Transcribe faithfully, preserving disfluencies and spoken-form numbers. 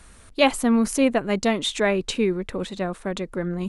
Yes, and we'll see that they don't stray too, retorted Elfreda grimly.